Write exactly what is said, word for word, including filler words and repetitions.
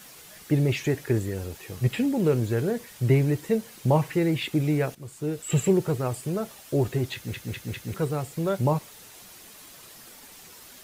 bir meşruiyet krizi yaratıyor. Bütün bunların üzerine devletin mafyayla işbirliği yapması, Susurluk kazasında ortaya çıkmış, çıkmış, çıkmış kazasında mafya